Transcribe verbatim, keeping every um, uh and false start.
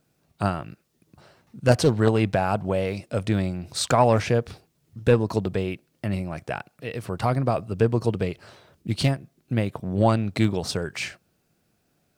Um, that's a really bad way of doing scholarship, biblical debate, anything like that. If we're talking about the biblical debate, you can't make one Google search